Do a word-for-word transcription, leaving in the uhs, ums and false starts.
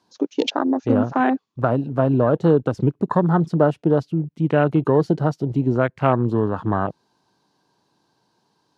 diskutiert haben, auf jeden ja, Fall. Weil, weil Leute das mitbekommen haben, zum Beispiel, dass du die da geghostet hast und die gesagt haben, so sag mal,